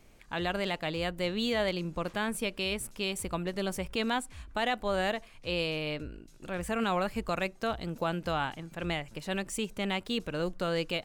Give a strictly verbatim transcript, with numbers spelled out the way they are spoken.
hablar de la calidad de vida, de la importancia que es que se completen los esquemas para poder eh, realizar un abordaje correcto en cuanto a enfermedades que ya no existen aquí, producto de que